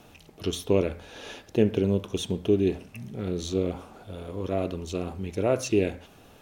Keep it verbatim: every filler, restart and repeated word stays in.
prostore. V tem trenutku smo tudi z Uradom za migracije